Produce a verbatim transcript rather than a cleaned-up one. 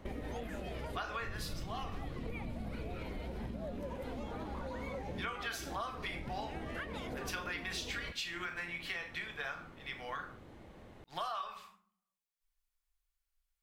By the way, this is love. You don't just love people until they mistreat you and then you can't do them anymore. Love